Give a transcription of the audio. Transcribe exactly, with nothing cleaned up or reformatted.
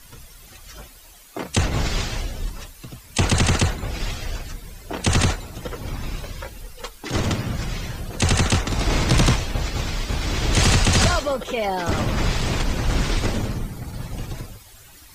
Double kill.